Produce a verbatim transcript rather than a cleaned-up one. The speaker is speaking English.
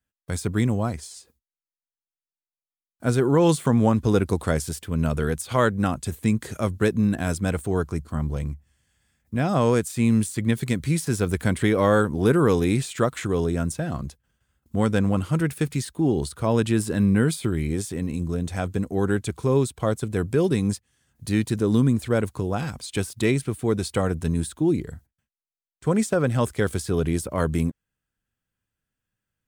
by Sabrina Weiss. As it rolls from one political crisis to another, it's hard not to think of Britain as metaphorically crumbling. Now it seems significant pieces of the country are literally structurally unsound. More than one hundred fifty schools, colleges, and nurseries in England have been ordered to close parts of their buildings due to the looming threat of collapse just days before the start of the new school year. twenty-seven healthcare facilities are being